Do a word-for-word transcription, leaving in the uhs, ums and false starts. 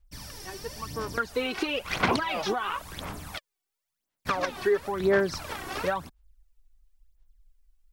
Now you get someone for reverse D D T, leg drop. Like three or four years, you know.